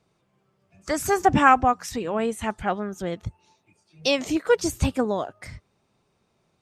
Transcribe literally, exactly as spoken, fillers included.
This is the power box we always have problems with. If you could just take a look.